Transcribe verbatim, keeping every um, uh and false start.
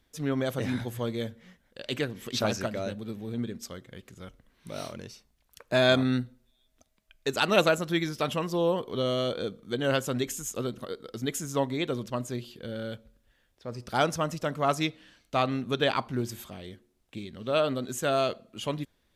Millionen mehr verdienen ja. pro Folge. Ich, ich weiß gar nicht mehr, wohin mit dem Zeug, ehrlich gesagt. War ja auch nicht. Ähm, ja. Jetzt andererseits natürlich ist es dann schon so, oder äh, wenn ihr halt dann nächstes, also, also nächste Saison geht, also zwanzig, äh, zwanzig dreiundzwanzig dann quasi, dann wird er ablösefrei gehen, oder? Und dann ist ja schon die